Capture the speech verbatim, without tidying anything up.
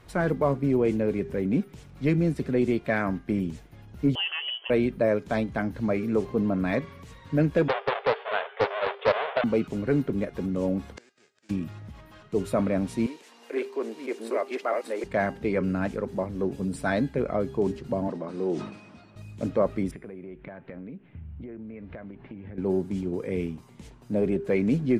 ផ្សាយរបស់ วี โอ เอ នៅរាត្រីនេះយើងមានសេចក្តីរាយការណ៍អំពីទីដែលតែងតាំងថ្មីលោកហ៊ុនម៉ាណែតនឹងទៅបន្តទស្សនកិច្ចនៅចិនដើម្បីពង្រឹងទំនាក់ទំនងលោកសំរងស៊ីរិះគន់ភាពស្របច្បាប់នៃការផ្ទេរអំណាចរបស់លោកហ៊ុនសែនទៅឲ្យកូនច្បងរបស់លោកបន្ទាប់ពីសេចក្តីរាយការណ៍ទាំងនេះយើងមានកម្មវិធី Hello วี โอ เอ នៅរាត្រីនេះយើង